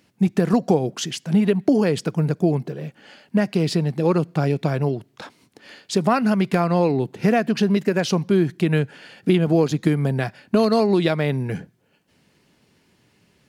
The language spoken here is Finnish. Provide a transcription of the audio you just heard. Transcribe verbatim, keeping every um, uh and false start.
niiden rukouksista, niiden puheista, kun niitä kuuntelee, näkee sen, että ne odottaa jotain uutta. Se vanha, mikä on ollut, herätykset, mitkä tässä on pyyhkinyt viime vuosikymmenä, ne on ollut ja mennyt.